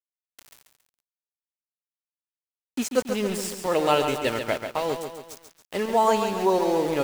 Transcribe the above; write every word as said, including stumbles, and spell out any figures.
He still seems to support a lot of these Democrat politics. And while he will, you know,